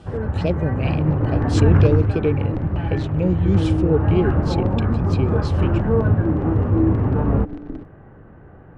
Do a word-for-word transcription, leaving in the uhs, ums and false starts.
A clever man, not so delicate an air, has no use for a beard save to conceal his feature.